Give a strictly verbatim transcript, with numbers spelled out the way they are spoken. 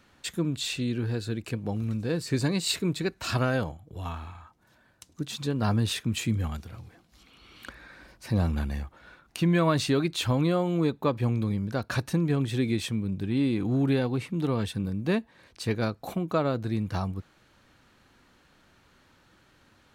시금치를 해서 이렇게 먹는데 세상에 시금치가 달아요. 와, 그 진짜 남해 시금치 유명하더라고요. 생각나네요. 김명환 씨, 여기 정형외과 병동입니다. 같은 병실에 계신 분들이 우울해하고 힘들어 하셨는데 제가 콩 깔아드린 다음부터